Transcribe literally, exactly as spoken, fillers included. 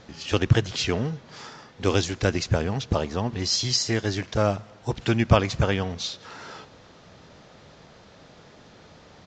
sur des prédictions de résultats d'expérience, par exemple, et si ces résultats obtenus par l'expérience